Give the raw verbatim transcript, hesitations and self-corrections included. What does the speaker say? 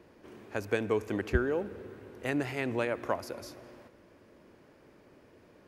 has been both the material and the hand layout process.